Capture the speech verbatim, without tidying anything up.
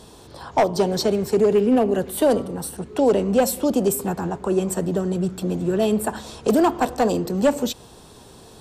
Oggi, a Nocera Inferiore, l'inaugurazione di una struttura in via Studi destinata all'accoglienza di donne vittime di violenza ed un appartamento in via Fucina